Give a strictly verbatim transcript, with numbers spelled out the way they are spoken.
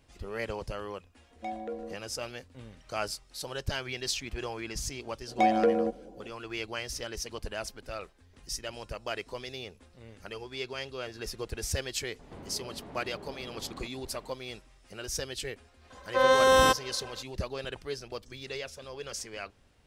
it red out the road. You understand me? Because mm. some of the time we in the street, we don't really see what is going on, you know. But the only way you go and see unless you go to the hospital, you see the amount of body coming in. Mm. And the only way you go and go unless you go to the cemetery, you see how much body are coming in, how much little youths are coming in, in the cemetery. And if you go to the prison, you see so much youth are going to the prison. But we either yes or no, we don't see where